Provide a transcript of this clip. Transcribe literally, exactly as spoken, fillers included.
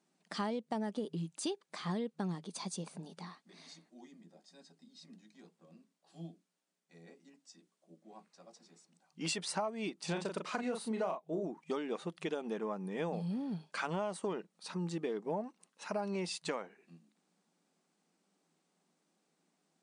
가을방학의 일 집 가을방학이 차지했습니다. 이십오 위입니다. 지난 차트 이십육 위였던 구의 일 집 고고학자가 차지했습니다. 이십사 위 지난 차트 팔 위였습니다. 오, 열여섯 계단 내려왔네요. 음. 강하솔 삼 집 앨범 사랑의 시절. 음.